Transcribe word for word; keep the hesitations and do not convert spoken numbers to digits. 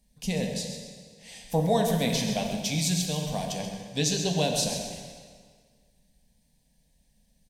kids. For more information about the Jesus Film Project, visit the website